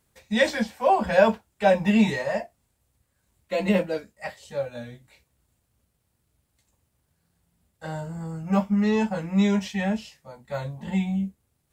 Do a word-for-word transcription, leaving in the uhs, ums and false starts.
Dit is volgen op K drie, hè? K drie blijft echt zo leuk. Uh, nog meer nieuwtjes van K drie.